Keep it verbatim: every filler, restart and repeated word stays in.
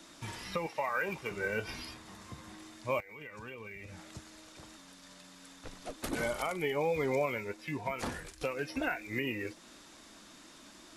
so far into this. Boy, we are really... Yeah, I'm the only one in the two hundred, so it's not me.